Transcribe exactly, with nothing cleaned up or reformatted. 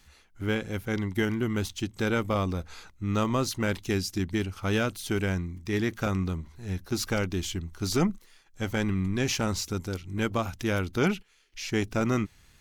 ve efendim gönlü mescitlere bağlı, namaz merkezli bir hayat süren delikanlım, e, kız kardeşim, kızım efendim ne şanslıdır, ne bahtiyardır. Şeytanın